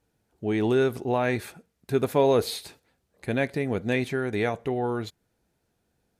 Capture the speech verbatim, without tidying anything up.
We live life to the fullest, connecting with nature, the outdoors,